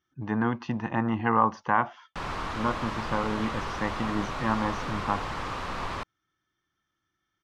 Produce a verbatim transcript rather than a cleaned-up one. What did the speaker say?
denoted any herald staff, not necessarily associated with Hermes in particular.